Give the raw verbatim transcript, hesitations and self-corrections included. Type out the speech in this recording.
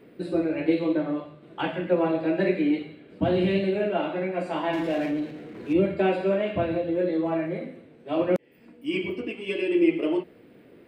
రెడీగా ఉంటానో అటువంటి వాళ్ళకందరికీ పదిహేను వేలు అదనంగా సహాయం చేయాలని, యూనిట్ కాస్ట్లోనే పదిహేను వేలు ఇవ్వాలని గవర్నమెంట్. ఈ పుత్తుటికి ఇయ్యలేని మీ ప్రభుత్వం